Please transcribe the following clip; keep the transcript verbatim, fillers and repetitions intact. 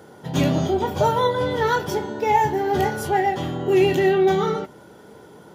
You will fall in love together, that's where we belong.